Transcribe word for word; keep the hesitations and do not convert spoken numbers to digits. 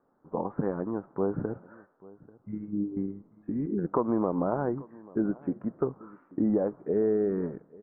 doce años puede ser. Y sí, con mi mamá ahí, desde chiquito. Y ya, eh,